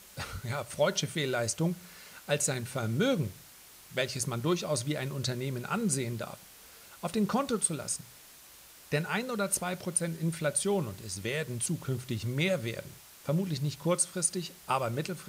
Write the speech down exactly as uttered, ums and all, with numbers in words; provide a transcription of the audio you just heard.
ja, freudsche Fehlleistung, als sein Vermögen, welches man durchaus wie ein Unternehmen ansehen darf, auf den Konto zu lassen. Denn ein oder zwei Prozent Inflation, und es werden zukünftig mehr werden, vermutlich nicht kurzfristig, aber mittelfristig,